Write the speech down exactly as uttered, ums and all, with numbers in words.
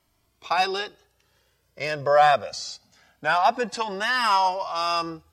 Pilate and Barabbas. Now, up until now, um,